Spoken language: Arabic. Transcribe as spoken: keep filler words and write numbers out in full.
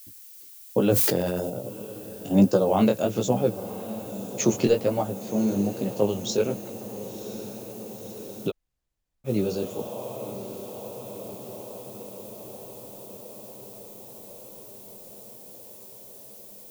باقول لك يعني أنت لو عندك ألف صاحب، شوف كده كام واحد فيهم ممكن يحتفظ بسرك. لو واحد يبقى زي الفل.